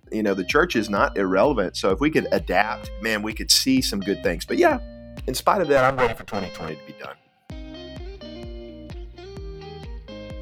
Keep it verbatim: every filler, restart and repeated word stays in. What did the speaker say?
you know, the church is not irrelevant. So if we could adapt, man, we could see some good things. But yeah, in spite of that, I'm ready for twenty twenty to be done.